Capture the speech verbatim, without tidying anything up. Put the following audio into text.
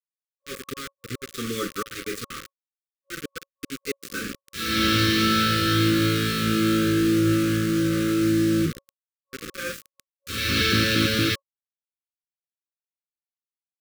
Here's some more dry guitar. What exactly is that?